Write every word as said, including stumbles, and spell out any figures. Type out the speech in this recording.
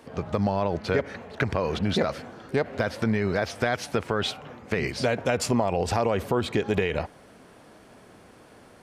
the, the model to yep. compose new yep. stuff. Yep. That's the new, that's, that's the first phase. That, that's the model, is how do I first get the data?